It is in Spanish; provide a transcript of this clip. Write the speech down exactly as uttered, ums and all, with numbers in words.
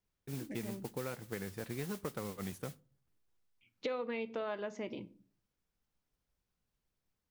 Entiendo un poco la referencia. ¿Quién es el protagonista? Yo me vi toda la serie.